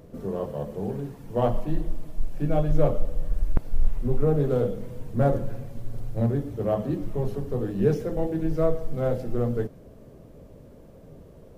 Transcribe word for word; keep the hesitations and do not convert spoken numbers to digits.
Raportorului va fi finalizat. Lucrările merg în ritm rapid, constructorul este mobilizat, noi asigurăm de